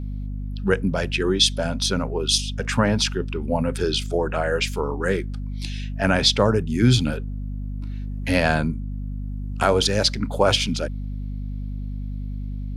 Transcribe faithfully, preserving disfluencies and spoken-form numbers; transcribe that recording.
written by Jerry Spence, and it was a transcript of one of his voir dires for a rape. And I started using it, and I was asking questions. I